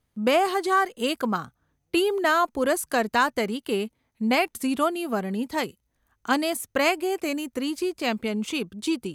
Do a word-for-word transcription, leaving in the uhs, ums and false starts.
બે હજાર એકમાં, ટીમના પુરસ્કર્તા તરીકે નેટઝીરોની વરણી થઈ, અને સ્પ્રેગે તેની ત્રીજી ચેમ્પિયનશિપ જીતી.